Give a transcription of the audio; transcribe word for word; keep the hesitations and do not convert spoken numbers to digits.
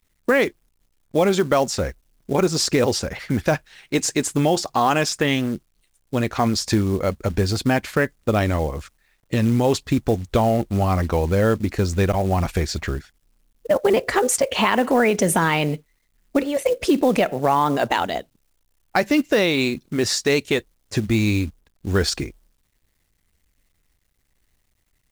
Great. What does your belt say? What does the scale say? it's, it's the most honest thing when it comes to a, a business metric that I know of. And most people don't want to go there because they don't want to face the truth. When it comes to category design, what do you think people get wrong about it? I think they mistake it to be risky.